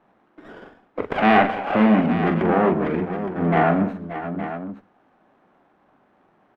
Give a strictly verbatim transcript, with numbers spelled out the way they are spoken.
The cat hanging in the doorway moans.